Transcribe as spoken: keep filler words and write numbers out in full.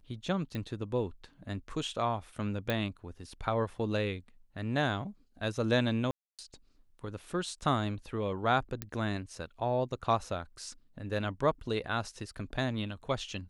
He jumped into the boat and pushed off from the bank with his powerful leg. And now, as Elena noticed, for the first time threw a rapid glance at all the Cossacks, and then abruptly asked his companion a question.